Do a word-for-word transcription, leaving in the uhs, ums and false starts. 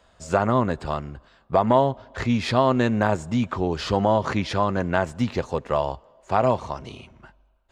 زنانتان و ما خیشان نزدیک و شما خیشان نزدیک خود را فراخوانیم.